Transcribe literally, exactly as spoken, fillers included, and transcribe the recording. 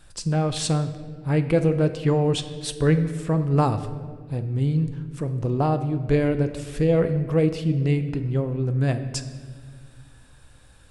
It's now, son, I gather that yours spring from love, I mean from the love you bear that fair ingrate you named in your lament.